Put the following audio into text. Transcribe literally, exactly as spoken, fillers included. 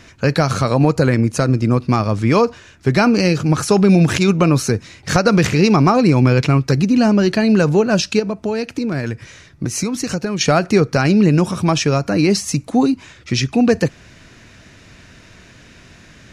רקע החרמות עליהם מצד מדינות מערביות, וגם מחסור במומחיות בנושא. אחד הבכירים אמר לי, אומרת לנו, תגידי לאמריקנים לבוא להשקיע בפרויקטים האלה. בסיום שיחתנו שאלתי אותה, האם לנוכח מה שראתה יש סיכוי ששיקום בית